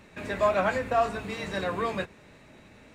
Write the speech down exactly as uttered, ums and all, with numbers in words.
It's about one hundred thousand bees in a room.